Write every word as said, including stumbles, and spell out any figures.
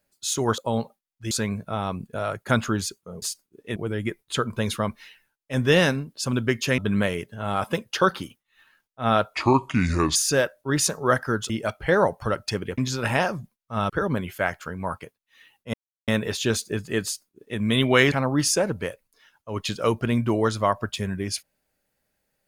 source on these um, uh, countries where they get certain things from. And then some of the big changes have been made. Uh, I think Turkey. Uh, Turkey has set recent records the apparel productivity. Changes that have uh, apparel manufacturing market. And, and it's just, it, it's in many ways kind of reset a bit, which is opening doors of opportunities